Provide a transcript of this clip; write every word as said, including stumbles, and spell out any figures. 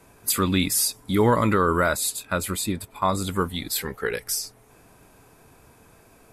Its release, You're Under Arrest, has received positive reviews from critics.